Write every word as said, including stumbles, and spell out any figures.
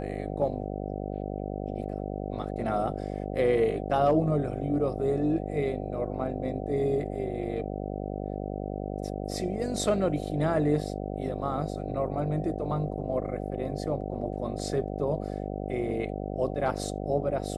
eh, com, más que nada. Eh, cada uno de los libros de él eh, normalmente, eh, si bien son originales y demás, normalmente toman como referencia o como concepto eh, otras obras